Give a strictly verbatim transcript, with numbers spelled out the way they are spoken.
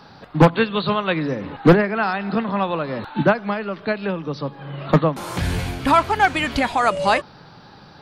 বত্ৰিশ বছৰমান লাগি যায় গতিকে সেইকাৰণে আইনখন খনাব লাগে দাগ মাৰি লটকাই দিলে হ'ল গছত খতম ধৰ্ষণৰ বিৰুদ্ধে সৰব হয়